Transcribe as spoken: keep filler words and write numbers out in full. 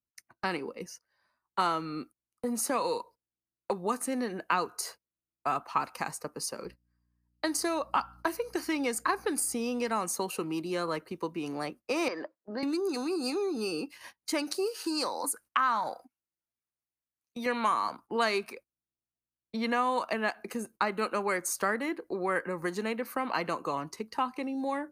Anyways, um, and so what's in and out uh, podcast episode? And so I, I think the thing is, I've been seeing it on social media, like people being like, in, chunky heels, ow, your mom, like, you know, and because I don't know where it started, where it originated from. I don't go on TikTok anymore.